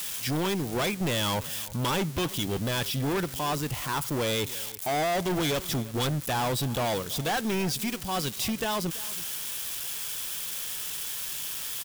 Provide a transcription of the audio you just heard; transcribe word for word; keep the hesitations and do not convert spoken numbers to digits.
Join right now. MyBookie will match your deposit halfway, all the way up to one thousand dollars. So that means if you deposit two thousand dollars,